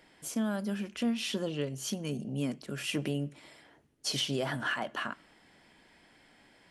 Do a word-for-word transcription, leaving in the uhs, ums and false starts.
新了就是真实的人性的一面，就士兵其实也很害怕。